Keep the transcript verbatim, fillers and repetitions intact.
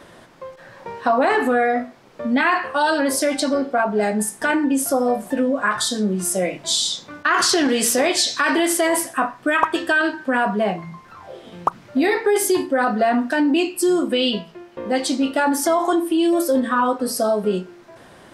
However, not all researchable problems can be solved through action research. Action research addresses a practical problem. Your perceived problem can be too vague that you become so confused on how to solve it.